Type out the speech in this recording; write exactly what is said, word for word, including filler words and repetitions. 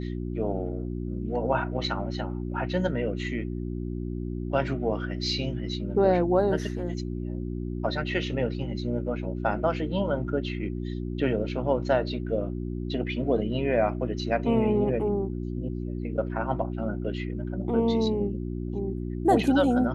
有我我我想了想，我还真的没有去关注过很新很新的歌手。对，我也是。那这几年好像确实没有听很新的歌手，反倒是英文歌曲，就有的时候在这个这个苹果的音乐啊，或者其他订阅音乐里，听一些这个排行榜上的歌曲，那可能会有些新的。嗯，那我觉得可能。